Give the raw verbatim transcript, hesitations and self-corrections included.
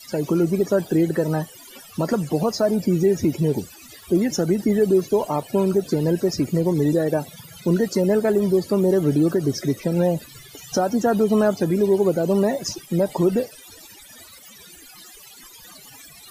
Psychology के साथ trade करना है, मतलब बहुत सारी चीज़ें सीखने को। तो ये सभी चीज़ें दोस्तों आपको उनके चैनल पे सीखने को मिल जाएगा। उनके चैनल का लिंक दोस्तों मेरे वीडियो के डिस्क्रिप्शन में है। साथ ही साथ दोस्तों मैं आप सभी लोगों को बता दूं, मैं मैं खुद